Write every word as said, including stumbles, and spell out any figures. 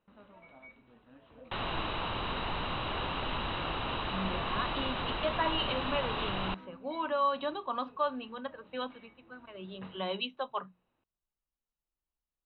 ¿Y, y qué tal es Medellín? ¿Seguro? Yo no conozco ningún atractivo turístico en Medellín. Lo he visto por